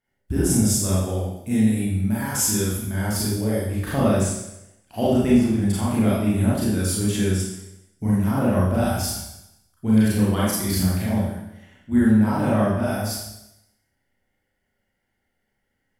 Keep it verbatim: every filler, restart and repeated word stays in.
business level in a massive, massive way, because all the things we've been talking about leading up to this, which is we're not at our best when there's no white space in our calendar. We're not at our best